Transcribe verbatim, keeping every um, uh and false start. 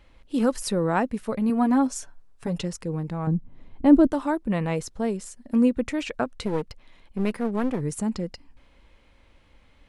He hopes to arrive before anyone else, Francesca went on, and put the harp in a nice place, and lead Patricia up to it, and make her wonder who sent it.